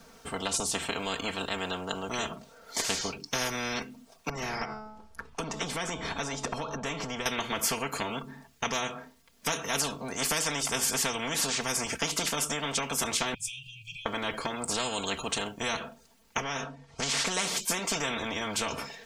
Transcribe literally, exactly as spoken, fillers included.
Lass uns dich für immer Evil Eminem nennen, okay? Ja. Sehr gut. Ähm, ja. Und ich weiß nicht, also ich denke, die werden nochmal zurückkommen, aber, also, ich weiß ja nicht, das ist ja so mystisch, ich weiß nicht richtig, was deren Job ist, anscheinend, wenn er kommt. Sauron rekrutieren. Ja. Aber wie schlecht sind die denn in ihrem Job?